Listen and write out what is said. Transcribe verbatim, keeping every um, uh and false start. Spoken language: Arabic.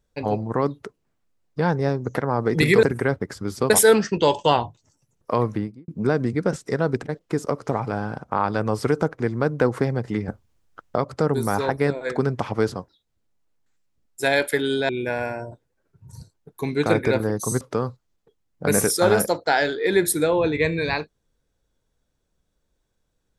هو انت مراد. يعني يعني بتكلم على بقية بيجيب الداتا جرافيكس بالظبط. اسئله مش متوقعه. اه بيجيب، لا بيجيب أسئلة بتركز أكتر على على نظرتك للمادة وفهمك ليها، أكتر ما بالظبط حاجة أيوة. تكون أنت حافظها. زي في ال- ال- الكمبيوتر بتاعت جرافيكس. الكمبيوتر اه. أنا بس السؤال يا أنا اسطى بتاع الاليبس ده هو اللي جنن العيال.